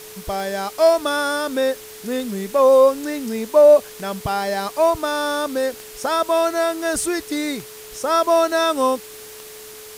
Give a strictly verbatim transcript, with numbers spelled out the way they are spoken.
Mpaya o mame, ngwi bo, ngwi bo, nampaya o mame, sabona nge sweetie, sabona ngo